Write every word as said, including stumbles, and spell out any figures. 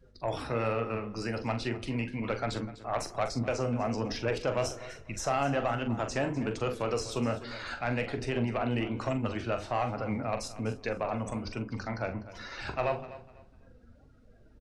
auch äh, gesehen, dass manche Kliniken oder manche Arztpraxen besser und andere schlechter, was die Zahlen der behandelten Patienten betrifft, weil das ist so eine, eine der Kriterien, die wir anlegen konnten. Also wie viel Erfahrung hat ein Arzt mit der Behandlung von bestimmten Krankheiten. Aber